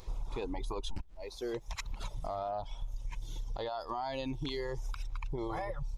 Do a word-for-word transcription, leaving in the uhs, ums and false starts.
because it makes it look so much nicer. Uh, I got Ryan in here, who